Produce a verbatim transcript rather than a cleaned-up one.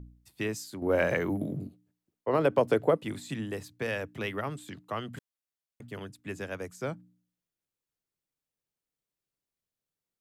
Fils ou, heu, ou pas mal n'importe quoi, puis aussi l'aspect playground, c'est quand même plus qui ont du plaisir avec ça.